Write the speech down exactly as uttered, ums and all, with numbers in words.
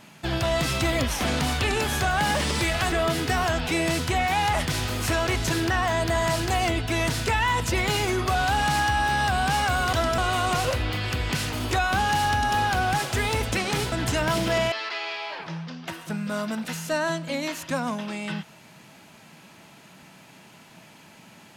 느낄 수 있어 좀 더 크게 소리쳐 난 하늘 끝까지 Go drifting away At the moment the sun is going